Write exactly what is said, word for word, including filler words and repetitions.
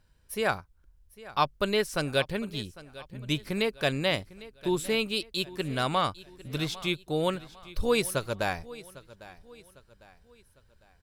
अपने संगठन गी दिक्खने कन्नै तुसें गी इक नमां द्रिश्टीकोण थ्होई सकदा ऐ।